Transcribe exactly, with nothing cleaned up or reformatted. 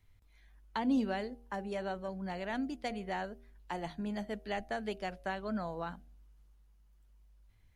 Aníbal había dado una gran vitalidad a las minas de plata de Cartago Nova.